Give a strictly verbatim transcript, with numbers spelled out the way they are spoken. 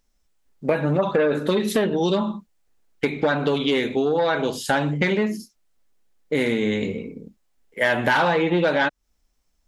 Bueno, no creo, estoy seguro que cuando llegó a Los Ángeles, eh, andaba ahí divagando